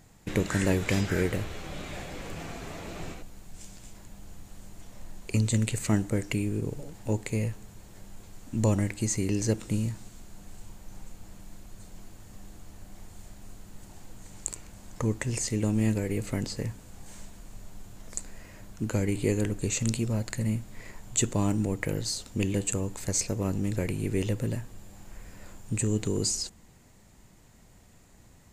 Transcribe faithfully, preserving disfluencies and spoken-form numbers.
Token life time paid है। Engine की front पट्टी ओके है, बोनेट की सील्स अपनी है, टोटल सीलों में है गाड़ी फ्रंट से। गाड़ी की अगर लोकेशन की बात करें, जापान मोटर्स, मिल्ला चौक, फैसलाबाद में गाड़ी अवेलेबल है। जो दोस्त